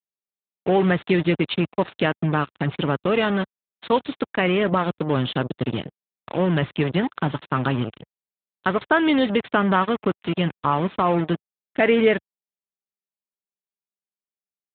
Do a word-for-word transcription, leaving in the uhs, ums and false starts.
Ол Мәскеудегі Чайковский атындағы консерваторияны Солтүстік Корея бағыты бойынша бітірген. Ол Мәскеуден Қазақстанға келген. Қазақстан мен Өзбекстандағы көптеген алыс ауылды корейлер